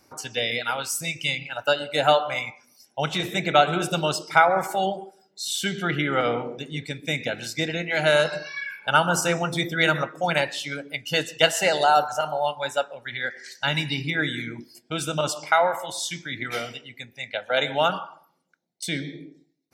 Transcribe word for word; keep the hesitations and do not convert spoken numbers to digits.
today, and I was thinking, and I thought you could help me. I want you to think about who's the most powerful superhero that you can think of. Just get it in your head, and I'm going to say one, two, three, and I'm going to point at you. And kids, you got to say it loud because I'm a long ways up over here. I need to hear you. Who's the most powerful superhero that you can think of? Ready? One, two,